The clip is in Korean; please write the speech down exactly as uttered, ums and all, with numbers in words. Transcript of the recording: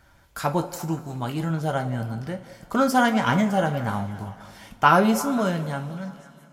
갑옷 두르고 막 이러는 사람이었는데 그런 사람이 아닌 사람이 나온 거. 다윗은 뭐였냐면은